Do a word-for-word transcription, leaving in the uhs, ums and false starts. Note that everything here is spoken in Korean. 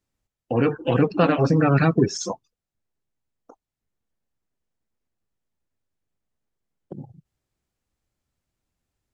어렵, 어렵다라고 생각을 하고 있어.